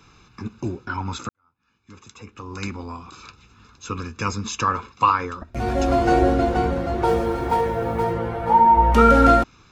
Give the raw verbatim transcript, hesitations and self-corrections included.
And, oh, I almost forgot. You have to take the label off so that it doesn't start a fire in the toaster.